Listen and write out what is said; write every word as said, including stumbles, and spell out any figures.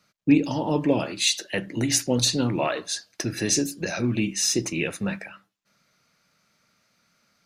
We are obliged, at least once in our lives, to visit the holy city of Mecca.